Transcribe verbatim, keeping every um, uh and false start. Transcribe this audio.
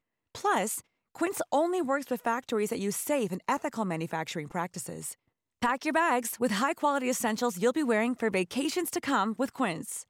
Plus, Quince only works with factories that use safe and ethical manufacturing practices. Pack your bags with high-quality essentials you'll be wearing for vacations to come with Quince.